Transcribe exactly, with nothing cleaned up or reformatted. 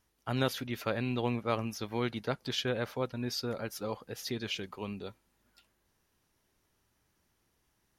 Anlass für die Veränderung waren sowohl didaktische Erfordernisse als auch ästhetische Gründe.